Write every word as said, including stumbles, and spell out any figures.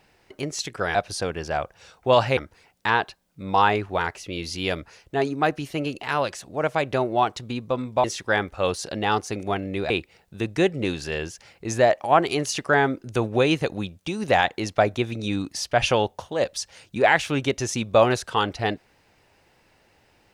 Instagram episode is out. Well, hey, at My Wax Museum. Now, you might be thinking, Alex, what if I don't want to be bombarded with Instagram posts announcing when new... Hey, the good news is, is that on Instagram, the way that we do that is by giving you special clips. You actually get to see bonus content